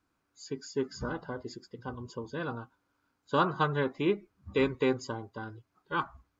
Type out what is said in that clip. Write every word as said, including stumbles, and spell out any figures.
six six à thirty sixteen khan om chho zel anga chuan one hundred hi ten ten sign ta ni ta